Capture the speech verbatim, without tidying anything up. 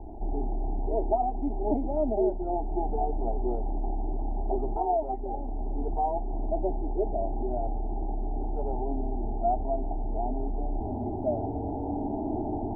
Yeah, God, that keeps way down there. It's an old school dash light, look. There's a ball oh, right there. See the ball? That's actually good though. Yeah. Instead of illuminating the backlight behind everything, it's going to be accelerated.